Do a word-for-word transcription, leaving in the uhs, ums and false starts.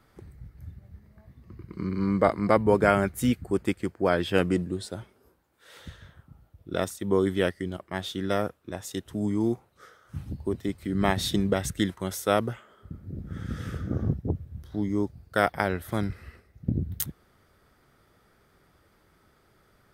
M'ba m'ba garanti côté que pour jamber de l'eau ça. Là c'est bon rivière que notre machine là, là c'est tout yo côté que machine bascule prend sable pour yo ka alfan.